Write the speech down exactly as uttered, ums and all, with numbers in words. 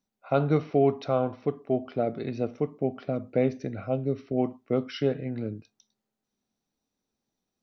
Hungerford Town Football Club is a football club based in Hungerford, Berkshire, England.